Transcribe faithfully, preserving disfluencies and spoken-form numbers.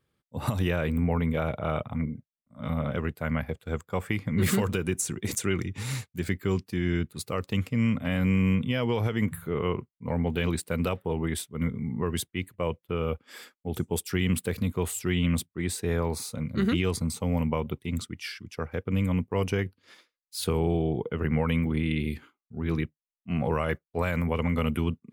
Well, yeah, in the morning, I, uh, I'm uh, every time I have to have coffee. And before mm-hmm. that, it's it's really difficult to to start thinking. And yeah, well, having uh, normal daily stand up where we when where we speak about uh, multiple streams, technical streams, pre-sales, and, and mm-hmm. deals, and so on, about the things which which are happening on the project. So every morning we really, or I plan what I'm going to do